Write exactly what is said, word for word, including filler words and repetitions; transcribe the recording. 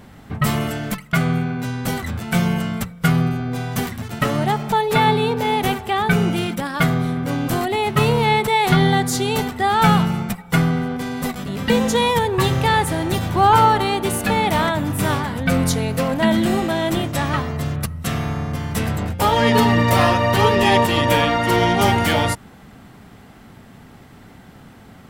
Ora foglia libera e candida lungo le vie della città, dipinge ogni casa, ogni cuore di speranza, luce dona all'umanità. Poi d'un tratto lieti del tuo chiostro